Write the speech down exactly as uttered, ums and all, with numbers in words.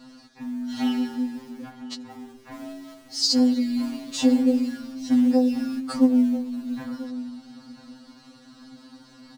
Steady, trigger, finger, cool.